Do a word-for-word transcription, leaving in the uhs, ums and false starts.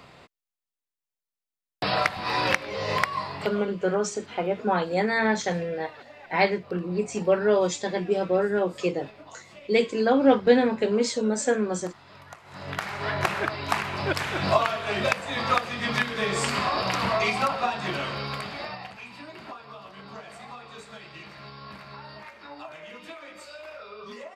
أكمّل دراسة حاجات معيّنة عشان إعادة كُلّيتي برّه وأشتغل بيها برّه وكده، لكن لو ربنا ما كمّلش مثلًا ما سافرتش Alright, let's see if Dottie can do this. He's not bad, you know. He's doing quite well. I'm impressed. He might just make it. I think he'll do it. Yeah.